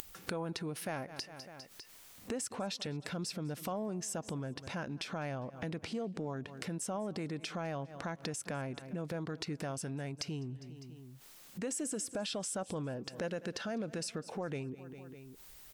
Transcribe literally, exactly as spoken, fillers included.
go into effect? This question comes from the following supplement Patent Trial and Appeal Board Consolidated Trial Practice Guide, November two thousand nineteen. This is a special supplement that at the time of this recording